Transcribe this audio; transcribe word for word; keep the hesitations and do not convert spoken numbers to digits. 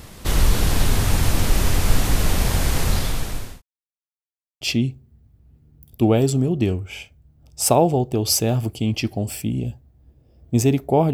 Ti, tu és o meu Deus, salva o teu servo que em ti confia, misericórdia